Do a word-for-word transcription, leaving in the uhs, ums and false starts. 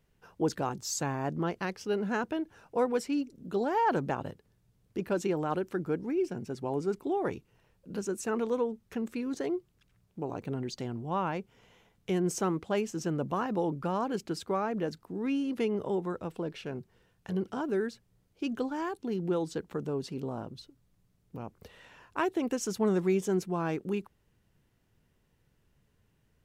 Was God sad my accident happened, or was he glad about it because he allowed it for good reasons as well as his glory? Does it sound a little confusing? Well, I can understand why. In some places in the Bible, God is described as grieving over affliction, and in others, he gladly wills it for those he loves. Well, I think this is one of the reasons why we